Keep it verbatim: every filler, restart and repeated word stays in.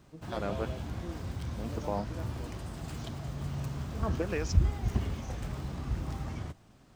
Caramba. Muito bom. Ah, beleza.